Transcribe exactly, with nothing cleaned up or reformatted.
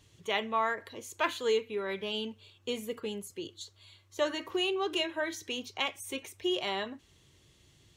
Denmark, especially if you are a Dane, is the Queen's speech. So the Queen will give her speech at six p m